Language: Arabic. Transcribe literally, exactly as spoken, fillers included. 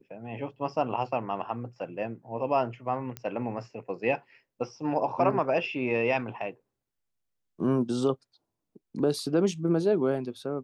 فاهم؟ يعني شُفت مثلًا اللي حصل مع محمد سلام، هو طبعًا شوف محمد سلام ممثل فظيع، بس مؤخرًا ما إمم. بقاش ي يعمل حاجة. إمم، بالضبط. بس ده مش بمزاجه يعني، ده بسبب